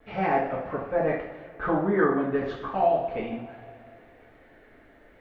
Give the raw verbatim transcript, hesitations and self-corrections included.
had a prophetic career when this call came.